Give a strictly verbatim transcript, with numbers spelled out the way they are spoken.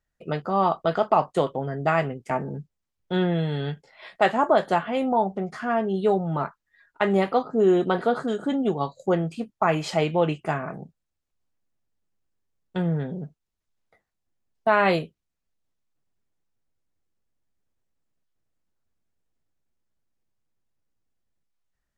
มันก็มันก็ตอบโจทย์ตรงนั้นได้เหมือนกันอืมแต่ถ้าเกิดจะให้มองเป็นค่านิยมอ่ะอันเนี้ยก็คือมันก็คือขึ้นอยู่กับคนที่ไปใช้บริการอืมใช่